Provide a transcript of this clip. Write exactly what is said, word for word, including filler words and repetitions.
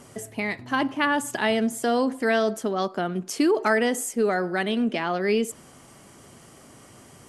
This Parent Podcast. I am so thrilled to welcome two artists who are running galleries.